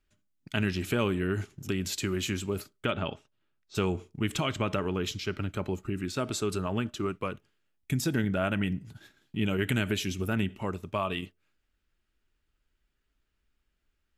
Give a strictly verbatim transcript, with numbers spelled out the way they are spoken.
energy failure leads to issues with gut health. So we've talked about that relationship in a couple of previous episodes, and I'll link to it. But considering that, I mean, you know, you're going to have issues with any part of the body.